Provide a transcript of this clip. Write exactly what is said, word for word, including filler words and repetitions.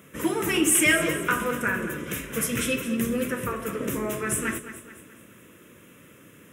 convencê-lo a votar. Eu senti aqui muita falta do Covas na